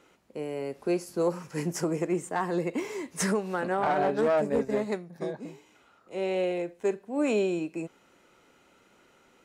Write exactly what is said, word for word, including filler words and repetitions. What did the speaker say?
Eh, questo penso che risale insomma, no, alla notte dei tempi. Eh, per cui